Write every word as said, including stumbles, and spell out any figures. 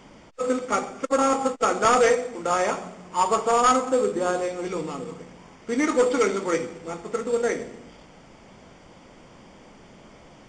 കച്ചവടാർത്ഥത്തല്ലാതെ ഉണ്ടായ അവസാനത്തെ വിദ്യാലയങ്ങളിൽ ഒന്നാണ് ഇതൊക്കെ. പിന്നീട് കുറച്ച് കഴിഞ്ഞപ്പോഴേക്കും നാൽപ്പത്തിരണ്ട് കൊല്ലമായില്ലേ